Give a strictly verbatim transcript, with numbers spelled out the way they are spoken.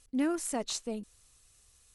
No such thing.